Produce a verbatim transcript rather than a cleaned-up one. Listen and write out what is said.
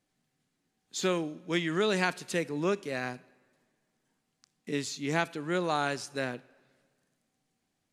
So what you really have to take a look at is you have to realize that